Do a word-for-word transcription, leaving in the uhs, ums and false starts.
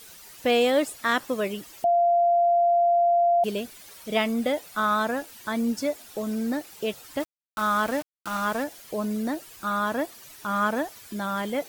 payers app വഴി രണ്ട് ആറ് അഞ്ച് ഒന്ന് എട്ട് ആറ് ആറ് ഒന്ന് ആറ് ആറ് നാല്